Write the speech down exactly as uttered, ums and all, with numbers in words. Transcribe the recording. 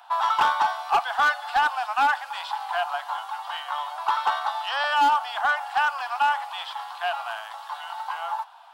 I'll be herding cattle in an air-conditioned Cadillac coupe-de-ville. Yeah, I'll be herding cattle in an air-conditioned Cadillac coupe-de-ville.